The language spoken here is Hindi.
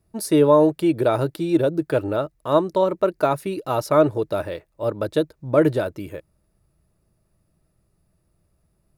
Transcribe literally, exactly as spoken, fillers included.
उन सेवाओं की ग्राहकी रद्द करना आम तौर पर काफी आसान होता है और बचत बढ़ जाती है।